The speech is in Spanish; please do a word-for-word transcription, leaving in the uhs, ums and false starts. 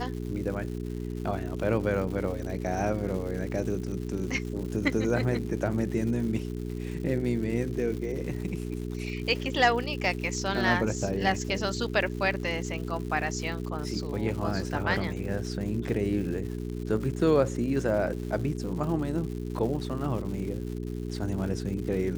Mi tamaño. No, bueno, pero, pero, pero, ven acá, pero, ven acá, tú, tú, tú, tú, tú, tú te, estás met- te estás metiendo en mi, en mi mente, ¿o qué? Es que es la única que son No, no, pero las, está bien, las está que son bien. súper fuertes en comparación con Sí, oye, su, con Juan, su esas tamaño. hormigas son increíbles. ¿Tú has visto así, o sea, has visto más o menos cómo son las hormigas? Esos animales son increíbles.